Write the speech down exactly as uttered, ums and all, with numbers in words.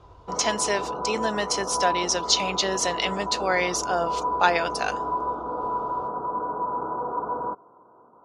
Intensive, delimited studies of changes and inventories of biota.